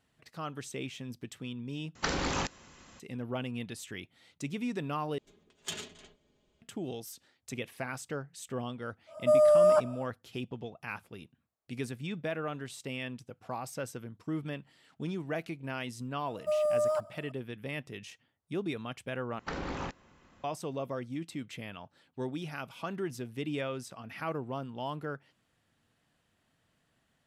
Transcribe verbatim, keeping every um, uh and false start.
conversations between me in the running industry to give you the knowledge, tools to get faster, stronger, and become a more capable athlete. Because if you better understand the process of improvement, when you recognize knowledge as a competitive advantage, you'll be a much better runner. Also love our YouTube channel, where we have hundreds of videos on how to run longer,